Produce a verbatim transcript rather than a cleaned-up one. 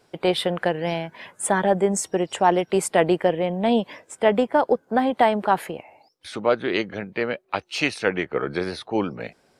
Meditation कर रहे हैं, सारा दिन स्पिरिचुअलिटी स्टडी कर रहे हैं, नहीं, स्टडी का उतना ही टाइम काफी है। सुबह जो एक घंटे में अच्छी स्टडी करो, जैसे स्कूल में